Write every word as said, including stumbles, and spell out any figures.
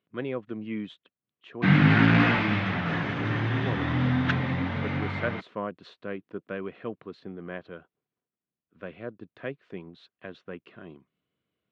Many of them used choices but were satisfied to state that they were helpless in the matter. They had to take things as they came.